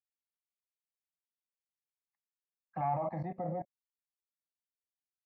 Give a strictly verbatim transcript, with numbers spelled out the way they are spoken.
Claro que sí, perfecto.